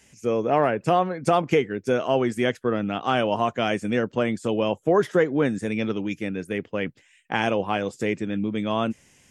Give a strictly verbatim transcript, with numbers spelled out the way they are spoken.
So, all right, Tom Tom Caker, it's uh, always the expert on uh, Iowa Hawkeyes, and they are playing so well. Four straight wins heading into the weekend as they play at Ohio State. And then moving on,